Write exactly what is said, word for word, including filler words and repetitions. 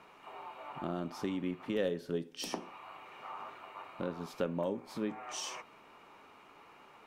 and C B P A switch. Das ist der Mode Switch.